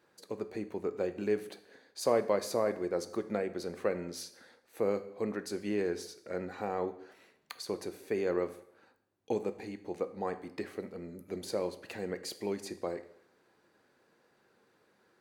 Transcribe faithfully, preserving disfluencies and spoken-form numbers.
or the people that they'd lived side by side with as good neighbours and friends for hundreds of years, and how sort of fear of other people that might be different than themselves became exploited by